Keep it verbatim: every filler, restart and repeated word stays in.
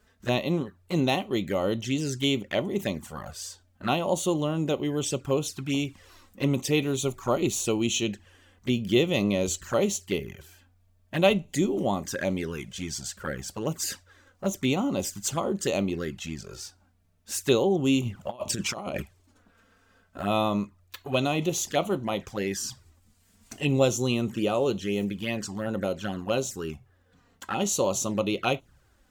that in in that regard, Jesus gave everything for us. And I also learned that we were supposed to be imitators of Christ, so we should be giving as Christ gave. And I do want to emulate Jesus Christ, but let's let's be honest, it's hard to emulate Jesus. Still, we ought to try. Um, when I discovered my place in Wesleyan theology and began to learn about John Wesley, I saw somebody I